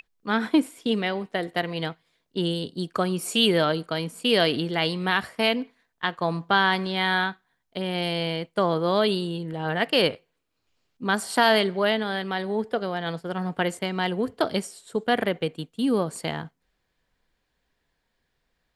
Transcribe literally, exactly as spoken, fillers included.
Ay, sí, me gusta el término. Y, y coincido, y coincido. Y la imagen acompaña eh, todo. Y la verdad que más allá del bueno o del mal gusto, que bueno, a nosotros nos parece de mal gusto, es súper repetitivo. O sea,